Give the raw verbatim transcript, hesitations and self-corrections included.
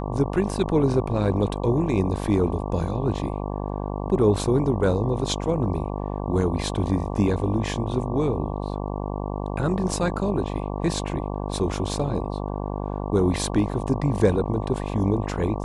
The principle is applied not only in the field of biology, but also in the realm of astronomy, where we study the evolutions of worlds, and in psychology, history, social science, where we speak of the development of human traits